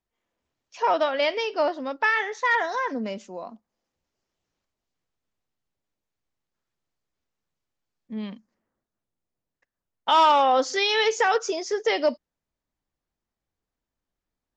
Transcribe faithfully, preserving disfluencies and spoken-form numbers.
跳到连那个什么八人杀人案都没说。嗯，哦，是因为萧晴是这个